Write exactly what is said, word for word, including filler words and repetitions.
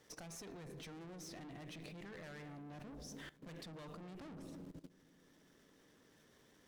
discuss it with journalist and educator Ariane Nettles. I'd like to welcome you both.